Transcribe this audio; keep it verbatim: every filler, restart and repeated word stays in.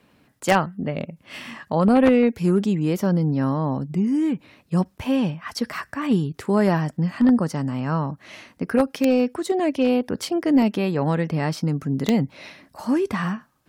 네. 언어를 배우기 위해서는요, 늘 옆에 아주 가까이 두어야 하는 거잖아요. 근데 그렇게 꾸준하게 또 친근하게 영어를 대하시는 분들은 거의 다